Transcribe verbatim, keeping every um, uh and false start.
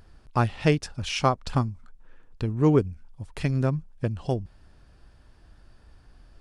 I hate a sharp tongue, the ruin of kingdom and home.